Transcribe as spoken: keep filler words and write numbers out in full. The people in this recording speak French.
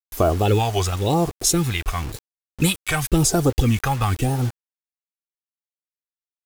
faire valoir vos avoirs sans vous les prendre. Mais quand vous pensez à votre premier compte bancaire,